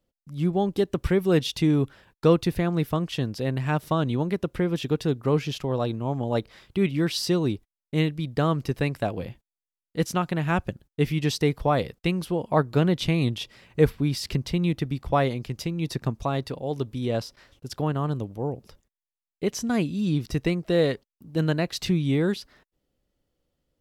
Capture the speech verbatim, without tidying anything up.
you won't get the privilege to go to family functions and have fun. You won't get the privilege to go to the grocery store like normal. Like, dude, you're silly, and it'd be dumb to think that way. It's not going to happen if you just stay quiet. Things will are going to change if we continue to be quiet and continue to comply to all the B S that's going on in the world. It's naive to think that in the next two years,